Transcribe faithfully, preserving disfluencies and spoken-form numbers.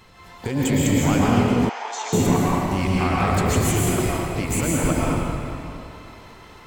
根据中华人民共和国刑法第二百九十四条第三款。